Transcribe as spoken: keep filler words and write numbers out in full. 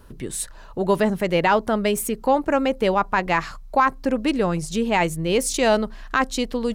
O governo federal também se comprometeu a pagar quatro bilhões de reais neste ano a título